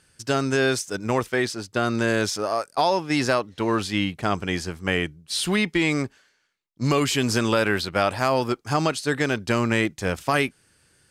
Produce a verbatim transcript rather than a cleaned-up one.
has done this. The North Face has done this. Uh, all of these outdoorsy companies have made sweeping motions and letters about how the, how much they're going to donate to fight